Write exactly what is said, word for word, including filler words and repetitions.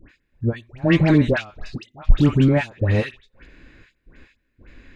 Weil kein Kandidat die absolute Mehrheit erhält,